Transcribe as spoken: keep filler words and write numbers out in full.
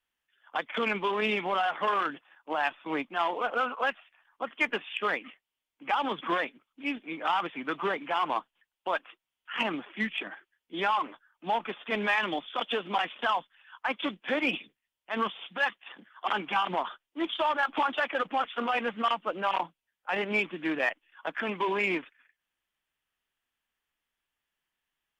I couldn't believe what I heard last week. Now, let's let's get this straight. Gama's great. He's, obviously, the great Gama. But I am the future. Young, mocha-skinned animals such as myself. I took pity and respect on Gama. You saw that punch? I could have punched him right in his mouth, but no, I didn't need to do that. I couldn't believe